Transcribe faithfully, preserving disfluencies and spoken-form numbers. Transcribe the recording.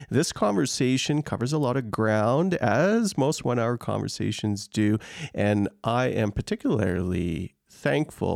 This conversation covers a lot of ground, as most one-hour conversations do, and I am particularly thankful